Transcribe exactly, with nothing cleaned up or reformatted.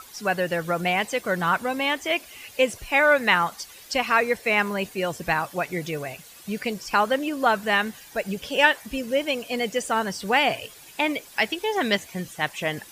whether they're romantic or not romantic, is paramount to how your family feels about what you're doing. You can tell them you love them, but you can't be living in a dishonest way. And I think there's a misconception